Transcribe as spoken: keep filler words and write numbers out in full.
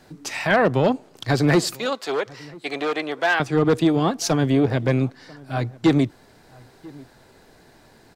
terrible. It has a nice feel to it. You can do it in your bathrobe if you want. Some of you have been uh, giving me